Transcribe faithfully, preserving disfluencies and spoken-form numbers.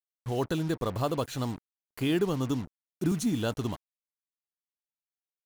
ഹോട്ടലിന്റെ പ്രഭാതഭക്ഷണം കേടുവന്നതും രുചിയില്ലാത്തതുമാ.